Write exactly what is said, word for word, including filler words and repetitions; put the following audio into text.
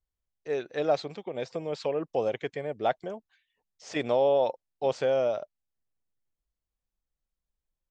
el, el asunto con esto no es solo el poder que tiene Blackmail, sino, o sea,